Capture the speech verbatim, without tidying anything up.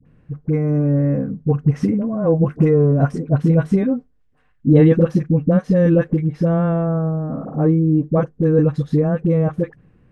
porque, porque sí, ¿no? O porque así, así nacieron. Y hay otras circunstancias en las que quizá hay parte de la sociedad que afecta.